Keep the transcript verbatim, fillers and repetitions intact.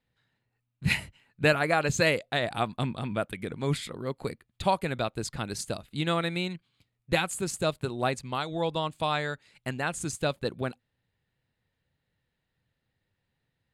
that I got to say, hey, I'm, I'm, I'm about to get emotional real quick talking about this kind of stuff. You know what I mean? That's the stuff that lights my world on fire, and that's the stuff that when